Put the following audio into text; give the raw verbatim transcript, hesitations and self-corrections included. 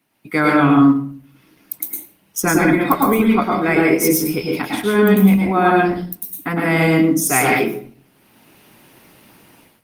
Going on. So I'm going to pop, repopulate this and hit catch run, hit one, and then save.